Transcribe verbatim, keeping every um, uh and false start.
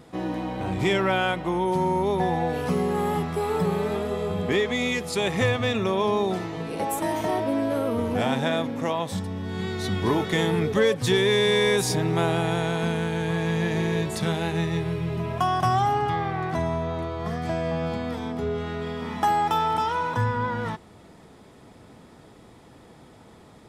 Here I go, baby, it's a heavy load. It's a heavy load. I have crossed some broken bridges in my time.